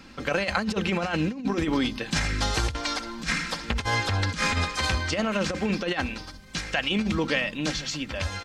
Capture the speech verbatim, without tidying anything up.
al carrer Àngel Guimerà, número divuit. Gèneres de Puntellán. Tenim el que necessita.